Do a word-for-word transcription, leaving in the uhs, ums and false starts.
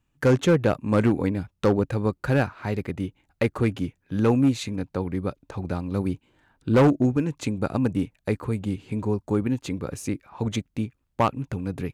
ꯀꯜꯆꯔꯗ ꯃꯔꯨꯑꯣꯏꯅ ꯇꯧꯕ ꯊꯕꯛ ꯈꯔ ꯍꯥꯏꯔꯒꯗꯤ ꯑꯩꯈꯣꯏꯒꯤ ꯂꯧꯃꯤꯁꯤꯡꯅ ꯇꯧꯔꯤꯕ ꯊꯧꯗꯥꯡ ꯂꯧꯏ꯫ ꯂꯧ ꯎꯕꯅꯆꯤꯡꯕ ꯑꯃꯗꯤ ꯑꯩꯈꯣꯏꯒꯤ ꯍꯤꯡꯒꯣꯜ ꯀꯣꯏꯕꯅꯆꯤꯡꯕ ꯑꯁꯤ ꯍꯧꯖꯤꯛꯇꯤ ꯄꯥꯛꯅ ꯇꯧꯅꯗ꯭ꯔꯦ꯫